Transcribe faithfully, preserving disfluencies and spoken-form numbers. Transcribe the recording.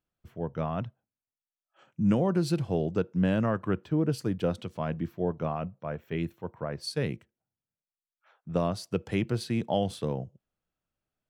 before God, nor does it hold that men are gratuitously justified before God by faith for Christ's sake. Thus, the papacy also